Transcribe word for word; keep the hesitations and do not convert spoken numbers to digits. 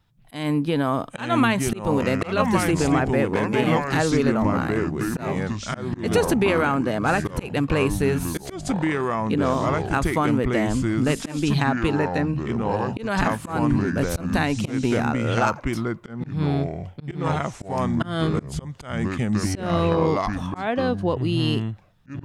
And, you know, I don't and, mind sleeping know, with them. They love to sleep in my bed with me. I really don't mind. So, it's just to be around them. I like to take them places. It's just to be around you know, them. I like to have take fun them with places. them. Let them be happy. Let them, you know, you know have, have fun. fun but sometimes it can be a lot. Happy. Let them, you know, mm-hmm. you know, have fun. Um, but sometimes it can be so a lot. Part of what we